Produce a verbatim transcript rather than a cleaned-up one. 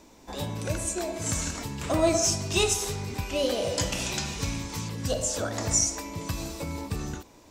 This is, oh, it's this big. This one's